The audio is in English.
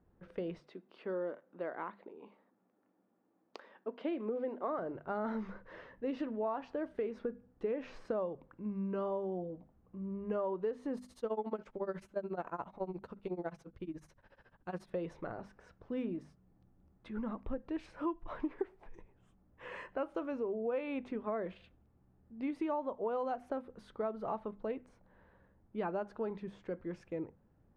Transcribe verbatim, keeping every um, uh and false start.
face to cure their acne. Okay, moving on. Um, they should wash their face with dish soap. No, no, this is so much worse than the at-home cooking recipes as face masks. Please, do not put dish soap on your face. That stuff is way too harsh. Do you see all the oil that stuff scrubs off of plates? Yeah, that's going to strip your skin